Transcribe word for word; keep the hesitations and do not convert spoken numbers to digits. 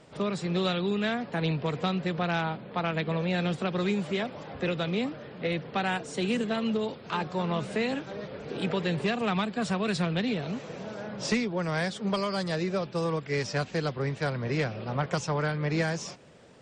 Sin duda alguna, tan importante para, para la economía de nuestra provincia, pero también eh, para seguir dando a conocer y potenciar la marca Sabores Almería, ¿no? Sí, bueno, es un valor añadido a todo lo que se hace en la provincia de Almería. La marca Sabores Almería es